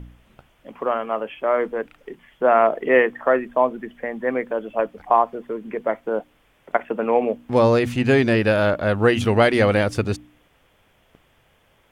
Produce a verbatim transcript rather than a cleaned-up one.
and put on another show. But it's uh, yeah, it's crazy times with this pandemic. I just hope it passes so we can get back to back to the normal. Well, if you do need a, a regional radio announcer to